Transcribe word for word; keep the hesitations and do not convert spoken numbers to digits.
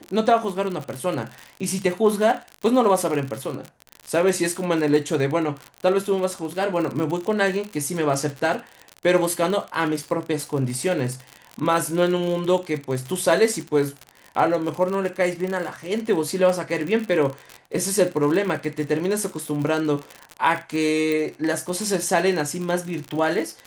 no te va a juzgar una persona. Y si te juzga, pues no lo vas a ver en persona, ¿sabes? Y es como en el hecho de, bueno, tal vez tú me vas a juzgar, bueno, me voy con alguien que sí me va a aceptar, pero buscando a mis propias condiciones. Más no en un mundo que pues tú sales y pues a lo mejor no le caes bien a la gente o sí le vas a caer bien, pero ese es el problema, que te terminas acostumbrando a que las cosas se salen así más virtuales